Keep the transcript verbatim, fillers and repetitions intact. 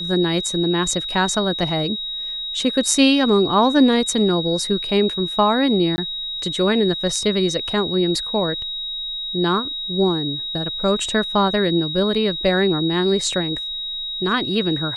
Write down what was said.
the knights in the massive castle at The Hague, she could see among all the knights and nobles who came from far and near to join in the festivities at Count William's court, not one that approached her father in nobility of bearing or manly strength, not even her